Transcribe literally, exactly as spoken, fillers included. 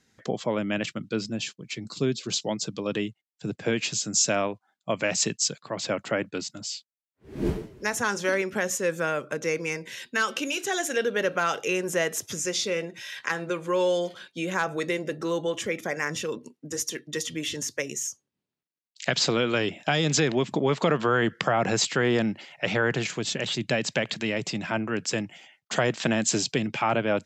portfolio management business, which includes responsibility for the purchase and sale of assets across our trade business. That sounds very impressive, uh, Damien. Now, can you tell us a little bit about A N Z's position and the role you have within the global trade financial distri- distribution space? Absolutely. A N Z, we've got, we've got a very proud history and a heritage which actually dates back to the eighteen hundreds, and trade finance has been part of our